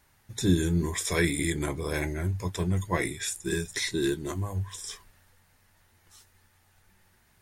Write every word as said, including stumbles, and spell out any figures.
Dyn wrtha i na fyddai angen bod yn y gwaith ddydd Llun a Mawrth.